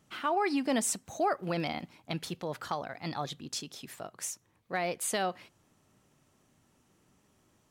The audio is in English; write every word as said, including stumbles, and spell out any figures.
how are you going to support women and people of color and L G B T Q folks, right? So